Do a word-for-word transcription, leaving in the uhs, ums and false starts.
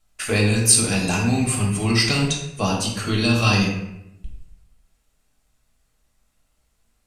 Quelle zur Erlangung von Wohlstand war die Köhlerei.